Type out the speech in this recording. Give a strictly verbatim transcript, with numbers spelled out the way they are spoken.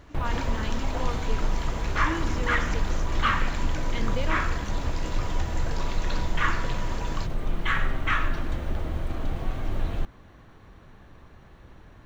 five nine four zero two zero six and zero.